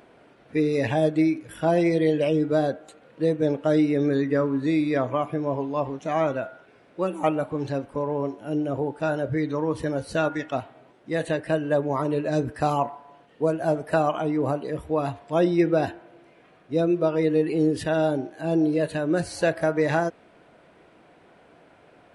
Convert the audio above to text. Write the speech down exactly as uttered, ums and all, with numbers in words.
في هدي خير العباد لابن قيم الجوزية رحمه الله تعالى. ولعلكم تذكرون أنه كان في دروسنا السابقة يتكلم عن الأذكار، والأذكار أيها الإخوة طيبة، ينبغي للإنسان أن يتمسك بهذا